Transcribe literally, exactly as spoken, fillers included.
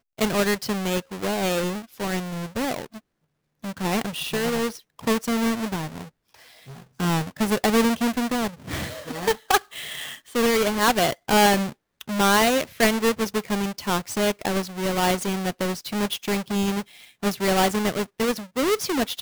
in order to make way for a new build. Okay, I'm sure there's quotes on that in the Bible, because um, everything came from God. Yeah. So there you have it. Um, my friend group was becoming toxic. I was realizing that there was too much drinking. I was realizing that there was way too much